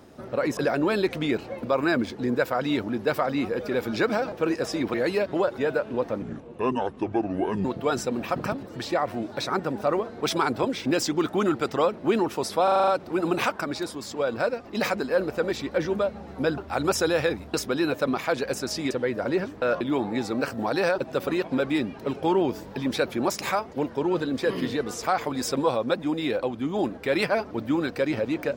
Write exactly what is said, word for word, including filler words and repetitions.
رئيس العنوان الكبير البرنامج اللي ندافع عليه واللي ندافع عليه ائتلاف الجبهة في الرئاسية والرئية هو قيادة الوطنية. أنا أعتبر وأنه التوانسة من حقهم باش يعرفوا ايش عندهم ثروة واش ما عندهمش. الناس يقول لك وينو البترول وينو الفوسفات وينو، من حقهم باش يسألوا السؤال هذا. إلى حد الآن ما ثماش أجوبة على المسألة هذه. بالنسبة لنا ثم حاجة أساسية بعيد عليها اليوم يلزم نخدموا عليها، التفريق ما بين القروض اللي مشات في مصلحة والقروض اللي مشات في جيب الصحاح واللي يسموها مديونية أو ديون كريهة، والديون الكريهة هذيك